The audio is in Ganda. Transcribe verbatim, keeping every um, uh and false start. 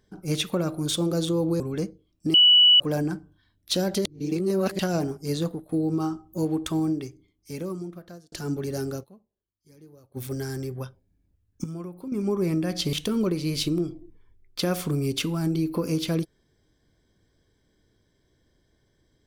ekikola ku nsonga z'obwerule n'enkulaakulana kyateereddwa ttaano ez'okukuuma obutonde era omuntu ataazitambulirangako yali wa kuvunaanibwa. Mu lukumi mu lwenda ekitongole kye kimu kyafulumya ekiwandiiko ekyali